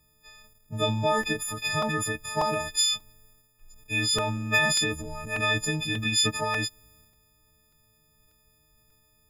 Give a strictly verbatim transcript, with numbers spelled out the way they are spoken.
The market for counterfeit products is a massive one, and I think you'll be surprised.